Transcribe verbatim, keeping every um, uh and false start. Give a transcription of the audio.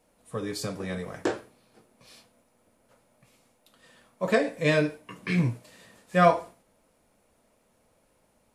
for the assembly anyway. Okay, and now